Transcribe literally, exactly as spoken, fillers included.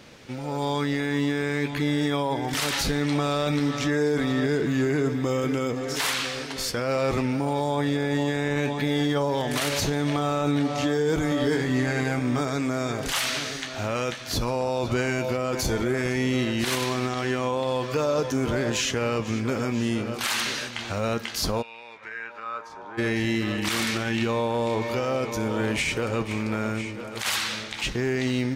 مایه قیامت من گریه من است، سرمایه قیامت من گریه من است. حتی به قطره ای و یا قدر شبنمی، حتی به قطره ای و یا قدر شبنمی. کی